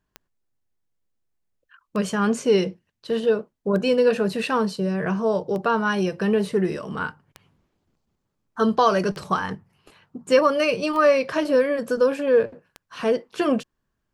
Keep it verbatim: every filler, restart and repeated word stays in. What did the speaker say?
我想起就是我弟那个时候去上学，然后我爸妈也跟着去旅游嘛，他们报了一个团，结果那因为开学日子都是还正值